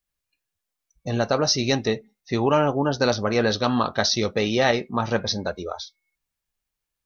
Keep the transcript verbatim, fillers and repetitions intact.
En la tabla siguiente figuran algunas de las variables gamma Cassiopeiae más representativas.